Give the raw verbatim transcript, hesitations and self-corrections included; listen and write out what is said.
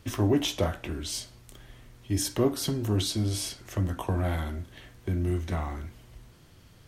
for witch doctors. He spoke some verses from the Quran, then moved on.